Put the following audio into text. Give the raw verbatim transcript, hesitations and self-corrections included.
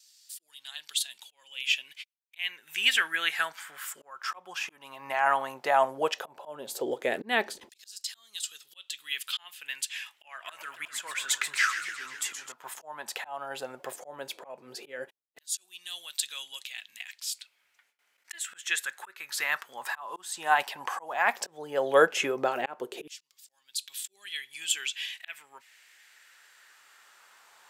forty-nine percent correlation. And these are really helpful for troubleshooting and narrowing down which components to look at next, because it's telling us with what degree of confidence are other resources contributing to the performance counters and the performance problems here, and so we know what to go look at next. This was just a quick example of how O C I can proactively alert you about application performance before your users ever report.